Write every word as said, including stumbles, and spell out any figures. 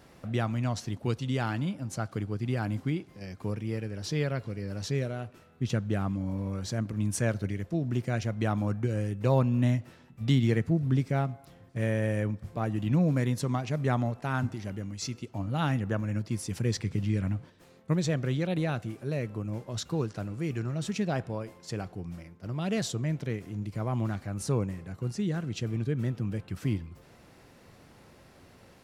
Abbiamo i nostri quotidiani, un sacco di quotidiani qui, eh, Corriere della Sera, Corriere della Sera, qui abbiamo sempre un inserto di Repubblica, abbiamo eh, Donne, D di Repubblica, eh, un paio di numeri, insomma abbiamo tanti, abbiamo i siti online, abbiamo le notizie fresche che girano. Come sempre gli irradiati leggono, ascoltano, vedono la società e poi se la commentano. Ma adesso, mentre indicavamo una canzone da consigliarvi, ci è venuto in mente un vecchio film.